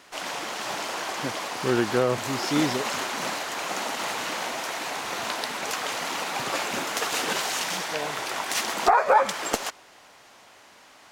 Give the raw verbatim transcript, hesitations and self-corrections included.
Where'd it go? He sees it.